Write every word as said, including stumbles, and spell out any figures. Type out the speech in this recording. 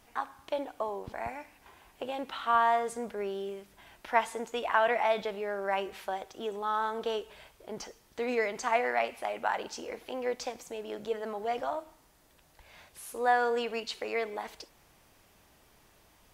up and over. Again, pause and breathe. Press into the outer edge of your right foot. Elongate into, through your entire right side body to your fingertips. Maybe you give them a wiggle. Slowly reach for your left